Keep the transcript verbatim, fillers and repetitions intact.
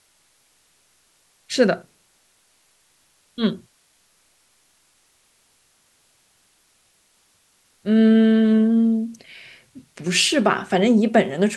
是的，嗯嗯，不是吧？反正以本人的